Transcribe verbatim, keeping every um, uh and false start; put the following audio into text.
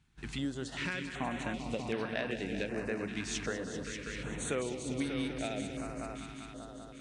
If users had content that they were editing, that they would be stranded. So we um,